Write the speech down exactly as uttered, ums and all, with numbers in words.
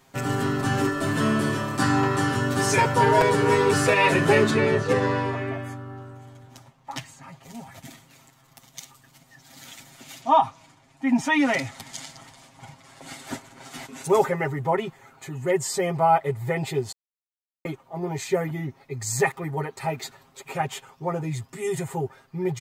Separate roots and adventures. Fuck's sake, anyway. Oh, didn't see you there. Welcome everybody to Red Sandbar Adventures. I'm going to show you exactly what it takes to catch one of these beautiful